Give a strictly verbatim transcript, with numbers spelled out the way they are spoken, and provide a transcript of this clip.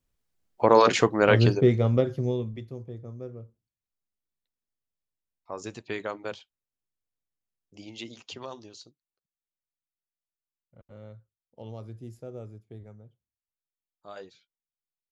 Oraları çok merak Hazreti ediyorum. Peygamber kim oğlum? Bir ton peygamber var. Hazreti Peygamber deyince ilk kimi anlıyorsun? Ha. Oğlum Hazreti İsa da Hazreti Peygamber. Hayır.